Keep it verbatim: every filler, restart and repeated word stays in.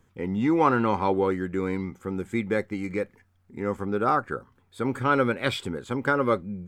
And you want to know how well you're doing from the feedback that you get, you know, from the doctor. Some kind of an estimate, some kind of a